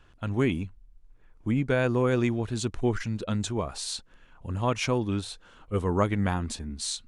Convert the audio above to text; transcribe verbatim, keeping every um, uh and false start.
And we, we bear loyally what is apportioned unto us, on hard shoulders over rugged mountains.